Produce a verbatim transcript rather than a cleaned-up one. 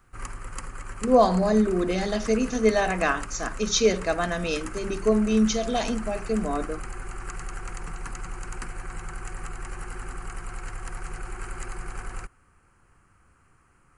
L'uomo allude alla ferita della ragazza e cerca vanamente di convincerla in qualche modo.